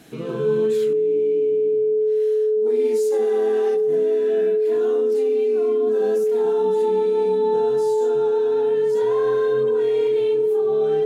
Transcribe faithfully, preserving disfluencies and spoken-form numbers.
Fruit free, we sat there counting the, counting the stars and waiting for